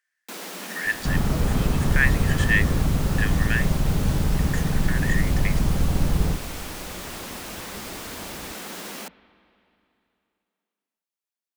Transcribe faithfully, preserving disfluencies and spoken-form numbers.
Voor hen zijn ongevallen verwijzingen geschreven en voor mij moet voor naar de G-tweet.